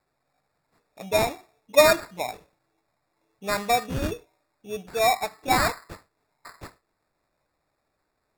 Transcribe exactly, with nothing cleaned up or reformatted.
And then golf ball. Number B, you draw a cat.